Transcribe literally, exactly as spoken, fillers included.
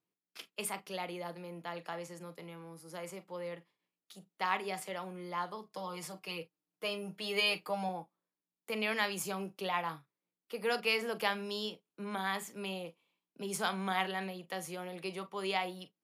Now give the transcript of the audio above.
esa claridad mental que a veces no tenemos, o sea, ese poder quitar y hacer a un lado todo eso que te impide como tener una visión clara, que creo que es lo que a mí más me, me hizo amar la meditación, el que yo podía ahí